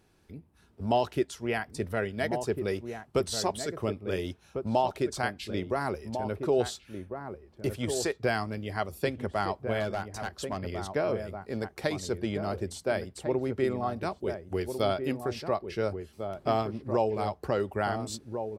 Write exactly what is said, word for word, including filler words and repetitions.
The markets reacted very negatively, markets reacted but, very subsequently, negatively but markets subsequently actually rallied. Markets and of course, and if of you course, sit down and you have a think about where that tax money is going, in the case of the United States, what are we being lined up with? With uh, infrastructure um, rollout programs,